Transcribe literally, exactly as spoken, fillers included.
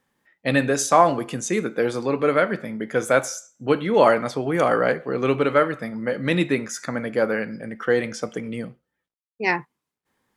And in this song, we can see that there's a little bit of everything because that's what you are and that's what we are, right? We're a little bit of everything, ma many things coming together and and creating something new. Yeah.